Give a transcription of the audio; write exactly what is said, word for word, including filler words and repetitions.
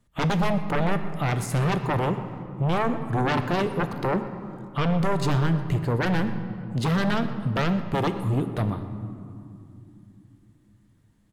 ᱟᱹᱰᱤᱜᱟᱱ ᱯᱚᱱᱚᱛ ᱟᱨ ᱥᱟᱦᱟᱨ ᱠᱚᱨᱮ ᱧᱩᱨ ᱨᱩᱣᱟᱹᱲ ᱠᱟᱭ ᱚᱠᱛᱚ ᱟᱢ ᱫᱚ ᱡᱟᱦᱟᱱ ᱴᱷᱤᱠᱟᱹᱣᱟᱱᱟᱜ ᱡᱟᱦᱟᱱᱟᱜ ᱵᱟᱝ ᱯᱮᱨᱮᱡ ᱦᱩᱭᱩᱜ ᱛᱟᱢᱟ ᱾